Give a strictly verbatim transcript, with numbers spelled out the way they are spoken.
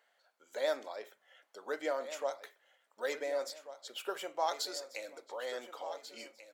van life, the Rivian van truck, Ray-Bans, subscription boxes, and the brand called you.